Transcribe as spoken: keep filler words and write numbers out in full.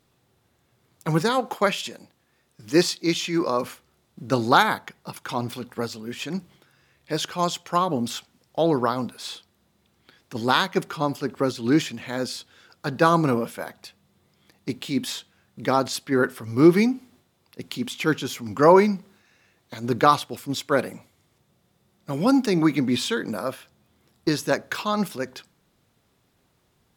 And without question, this issue of the lack of conflict resolution has caused problems all around us. The lack of conflict resolution has a domino effect. It keeps God's Spirit from moving, it keeps churches from growing, and the gospel from spreading. Now, one thing we can be certain of is that conflict